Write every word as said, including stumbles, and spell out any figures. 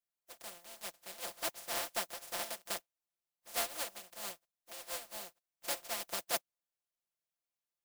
cần đi nhập dữ liệu cấp xã và các xã lân cận. dáng người bình thường, đi hơi ngủ, chân trái có tật.